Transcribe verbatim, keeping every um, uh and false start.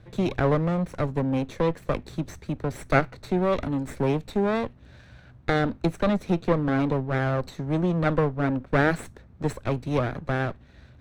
key elements of the matrix that keeps people stuck to it and enslaved to it, um, it's going to take your mind a while to really, number one, grasp this idea that